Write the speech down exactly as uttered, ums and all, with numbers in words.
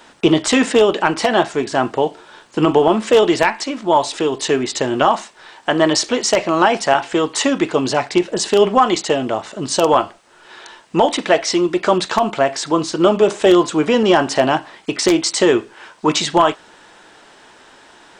In a two-field antenna, for example, the number one field is active whilst field two is turned off, and then a split second later field two becomes active as field one is turned off, and so on. Multiplexing becomes complex once the number of fields within the antenna exceeds two, which is why